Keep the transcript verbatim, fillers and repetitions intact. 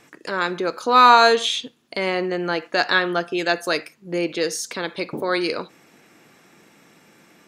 um, do a collage, and then like the I'm Lucky, that's like they just kind of pick for you.